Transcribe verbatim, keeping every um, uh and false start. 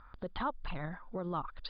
The top pair were locked.